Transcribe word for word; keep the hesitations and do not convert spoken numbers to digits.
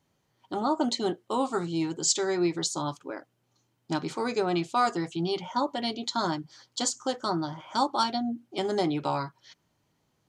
and welcome to an overview of the StoryWeaver software. Now before we go any farther, if you need help at any time, just click on the Help item in the menu bar